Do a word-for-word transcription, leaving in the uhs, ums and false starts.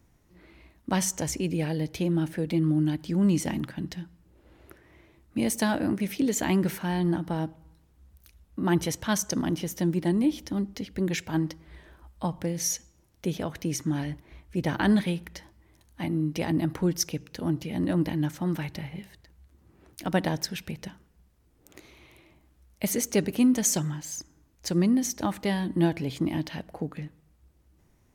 was das ideale Thema für den Monat Juni sein könnte. Mir ist da irgendwie vieles eingefallen, aber manches passte, manches dann wieder nicht und ich bin gespannt, ob es dich auch diesmal wieder anregt, einen, dir einen Impuls gibt und dir in irgendeiner Form weiterhilft. Aber dazu später. Es ist der Beginn des Sommers, zumindest auf der nördlichen Erdhalbkugel.